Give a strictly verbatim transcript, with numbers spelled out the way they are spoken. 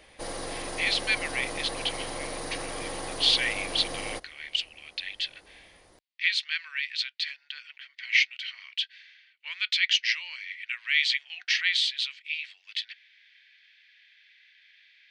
His memory is not a hard drive that saves and archives all our data. His memory is a tender and compassionate heart, one that takes joy in erasing all traces of evil that in